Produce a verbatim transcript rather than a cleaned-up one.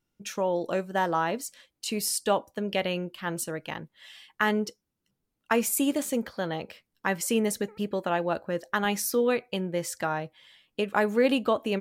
control over their lives to stop them getting cancer again. And I see this in clinic. I've seen this with people that I work with, and I saw it in this guy. It, I really got the